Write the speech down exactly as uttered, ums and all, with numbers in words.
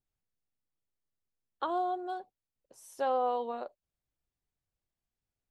Um, so